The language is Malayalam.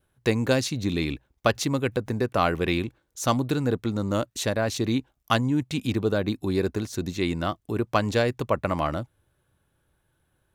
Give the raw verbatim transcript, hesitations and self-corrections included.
തെങ്കാശി ജില്ലയിൽ പശ്ചിമഘട്ടത്തിന്റെ താഴ്വരയിൽ സമുദ്രനിരപ്പിൽ നിന്ന് ശരാശരി അഞ്ഞൂറ്റി ഇരുപത് അടി ഉയരത്തിൽ സ്ഥിതി ചെയ്യുന്ന ഒരു പഞ്ചായത്ത് പട്ടണമാണ്.